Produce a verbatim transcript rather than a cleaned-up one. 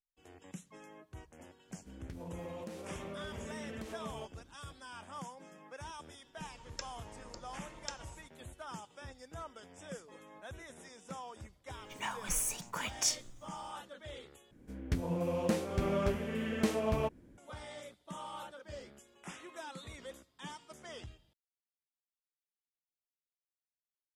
I'm glad to know that I'm not home, but I'll be back before too long. You gotta speak your stuff and your number two. Now this is all you've got to know do. A secret. Wait for the beat. Wait for the beat. You gotta leave it at the beat.